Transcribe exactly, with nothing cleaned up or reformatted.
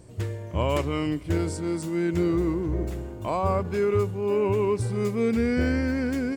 Autumn kisses we knew are beautiful souvenirs.